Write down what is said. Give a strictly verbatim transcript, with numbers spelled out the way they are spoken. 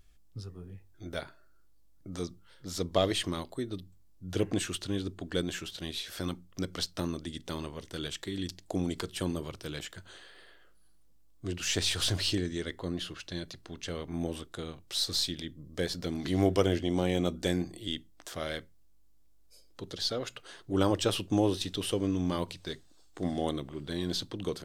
забави. Да. Да забавиш малко и да дръпнеш отстрани, да погледнеш отстрани си в една непрестанна дигитална въртележка или комуникационна въртележка. Между шест и осем хиляди рекламни съобщения ти получава мозъка с или без да им обърнеш внимание на ден и това е потресаващо. Голяма част от мозъците, особено малките, по мое наблюдение, не са подготвени